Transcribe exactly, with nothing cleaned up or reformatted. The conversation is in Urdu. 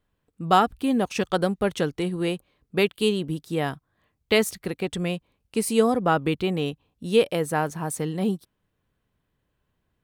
باپ کے نقش قدم پر چلتے ہوئے بیٹکیری بھی کیا ٹیسٹ کرکٹ میں کسی اور باپ بیٹے نے یہ اعزاز حاصل نہیں